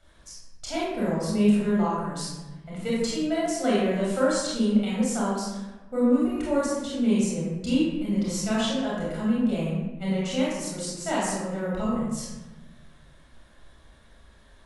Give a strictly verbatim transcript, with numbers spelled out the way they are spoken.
Ten girls made for their lockers, and fifteen minutes later, the first team and the subs were moving towards the gymnasium, deep in the discussion of the coming game and their chances for success over their opponents.